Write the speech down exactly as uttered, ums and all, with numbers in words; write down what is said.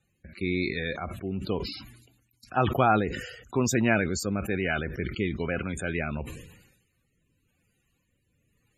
che eh, appunto al quale consegnare questo materiale, perché il governo italiano